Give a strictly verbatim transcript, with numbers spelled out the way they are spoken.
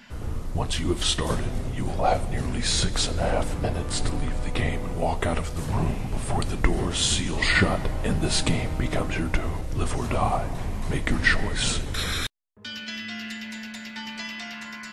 Once you have started, you will have nearly six and a half minutes to leave the game and walk out of the room before the doors seal shut and this game becomes your doom. Live or die. Make your choice.